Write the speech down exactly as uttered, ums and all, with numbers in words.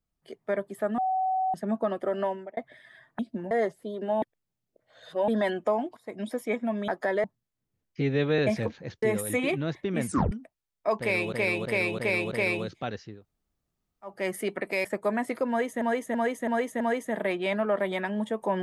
pero quizás no lo conocemos con otro nombre. Le decimos pimentón, no sé si es lo mismo. Acá le... Sí, debe de es, ser, es pío. Sí, el, no es pimentón, ok, pero, ok, pero, ok, pero, ok, pero, ok. Pero es parecido. Ok, sí, porque se come así como dice, como dice, como dice, como dice, como dice, relleno, lo rellenan mucho con